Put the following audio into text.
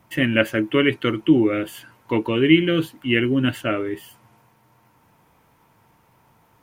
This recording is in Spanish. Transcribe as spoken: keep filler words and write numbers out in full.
En las actuales tortugas, cocodrilos y algunas aves.